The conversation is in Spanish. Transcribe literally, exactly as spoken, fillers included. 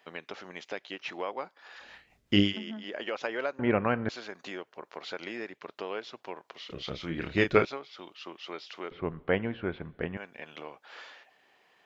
movimiento feminista aquí de Chihuahua. Y, uh-huh. y yo, o sea, yo la admiro, ¿no? En ese sentido, por, por ser líder y por todo eso, por, por su, o sea, su ideología y todo eso, su, su, su, su, su empeño y su desempeño en, en lo